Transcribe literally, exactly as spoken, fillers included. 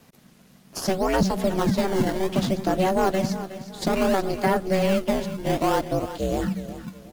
Según las afirmaciones de muchos historiadores, solo la mitad de ellos llegó a Turquía.